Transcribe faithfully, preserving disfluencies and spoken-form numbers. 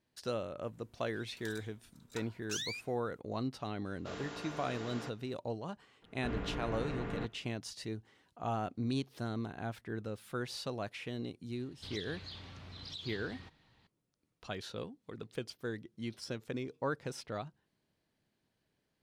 Uh, of the players here have been here before at one time or another. Two violins, a viola, and a cello. You'll get a chance to uh, meet them after the first selection you hear here. P I S O, or the Pittsburgh Youth Symphony Orchestra.